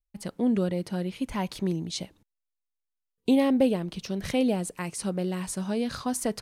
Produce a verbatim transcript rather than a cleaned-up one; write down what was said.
اون دوره تاریخی تکمیل میشه. اینم بگم که چون خیلی از عکس‌ها به لحظه‌های خاص